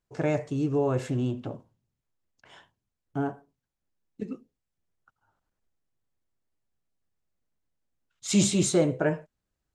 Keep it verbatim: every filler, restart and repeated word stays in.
creativo e finito. Eh. Sì, sì, sempre.